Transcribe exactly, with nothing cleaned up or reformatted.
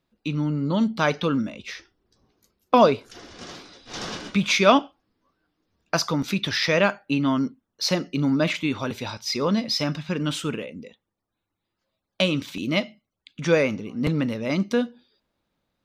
in un non title match. Poi P C O ha sconfitto Shera in un, sem- in un match di qualificazione sempre per no surrender. E infine Joe Hendry nel main event